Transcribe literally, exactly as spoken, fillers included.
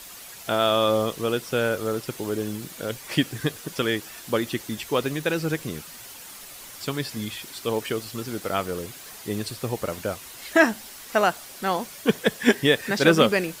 Uh, velice, velice povedený uh, chyt, celý balíček klíčku. A teď mi, Terezo, řekni, co myslíš z toho všeho, co jsme si vyprávěli? Je něco z toho pravda? Hele, no. Je, naše Terezo, oblíbený.